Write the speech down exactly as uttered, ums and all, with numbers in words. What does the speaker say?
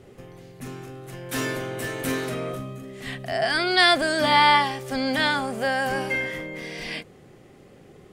Another laugh, another